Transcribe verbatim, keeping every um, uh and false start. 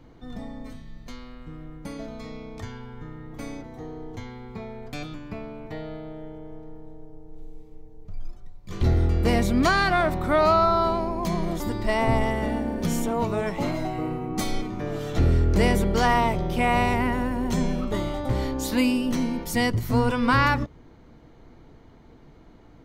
There's a mutter of crows that pass overhead. There's a black cat that sleeps at the foot of my